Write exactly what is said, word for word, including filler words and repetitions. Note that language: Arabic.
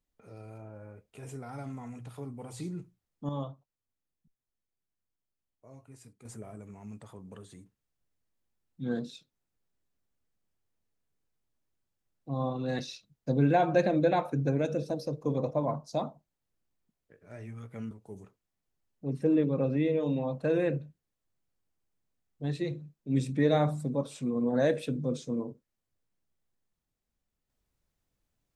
آه كأس العالم مع منتخب البرازيل. اه. اه كسب كأس العالم مع منتخب البرازيل. ماشي. اه ماشي. طب اللاعب ده كان بيلعب في الدوريات الخمسة الكبرى طبعا صح؟ ايوه كان بالكبرى. قلت لي برازيلي ومعتزل. ماشي، ومش بيلعب في برشلونة، ما لعبش في برشلونة.